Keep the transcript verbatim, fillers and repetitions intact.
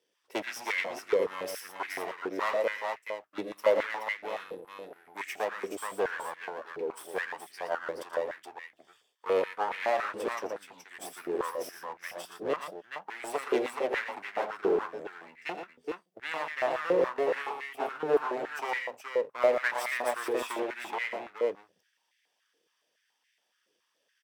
temiz gelmesi görmesi. Bunlar zaten bir İtalyan göçmen virüsü de var. Onlar önce çok ciddi gösterdiğini o yüzden evine bakmak doğru. Bir yandan da kendi ve boyunca ben vaksinasyon